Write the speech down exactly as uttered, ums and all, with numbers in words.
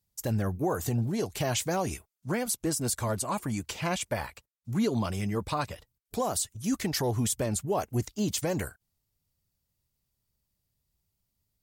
than their worth in real cash value. Ramps Business Cards offer you cash back, real money in your pocket. Plus, you control who spends what with each vendor.